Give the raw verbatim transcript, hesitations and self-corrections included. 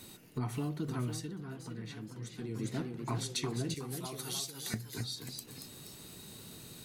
La flauta travessera va aparèixer amb posterioritat als xiulets de flautes rectes.